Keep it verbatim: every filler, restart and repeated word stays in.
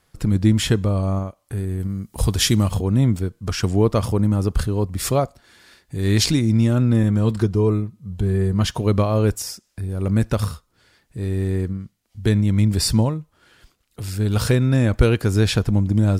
אתם יודעים שבחודשים האחרונים ובשבועות האחרונים מאז הבחירות בפרט, יש לי עניין מאוד גדול במה שקורה בארץ על המתח בין ימין ושמאל, ולכן הפרק הזה שאתם עומדים